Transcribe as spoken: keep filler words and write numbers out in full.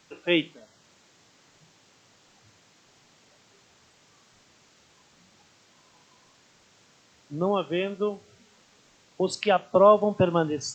Perfeita. Não havendo, os que aprovam permanecer.